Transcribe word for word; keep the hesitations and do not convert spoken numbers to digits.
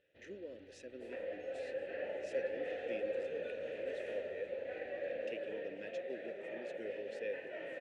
Drew on the seven lead blues, settled the invisible captain on his forehead, and taking the magical whip from his girdle, said,